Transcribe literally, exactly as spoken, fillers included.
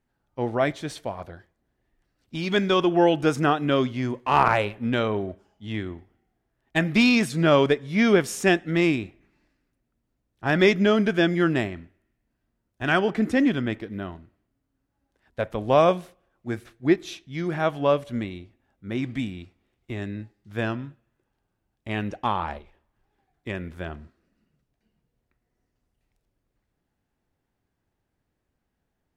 O righteous Father, even though the world does not know you, I know you. And these know that you have sent me. I made known to them your name, and I will continue to make it known, that the love with which you have loved me may be in them, and I in them.